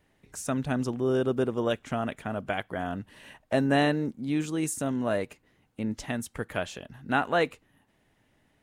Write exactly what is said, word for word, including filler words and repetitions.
sometimes a little bit of electronic kind of background, and then usually some like intense percussion. Not like